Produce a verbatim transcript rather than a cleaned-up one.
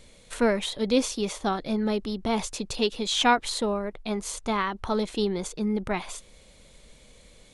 First, Odysseus thought it might be best to take his sharp sword and stab Polyphemus in the breast.